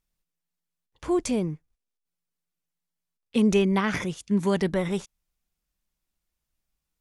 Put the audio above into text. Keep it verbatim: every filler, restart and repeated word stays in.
Putin. In den Nachrichten wurde berichtet,